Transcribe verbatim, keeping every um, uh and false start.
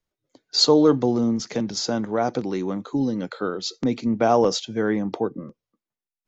Solar balloons can descend rapidly when cooling occurs, making ballast very important.